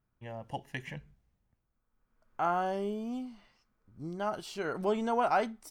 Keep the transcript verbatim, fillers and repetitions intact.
uh, Pulp Fiction? I not sure. Well, you know what? I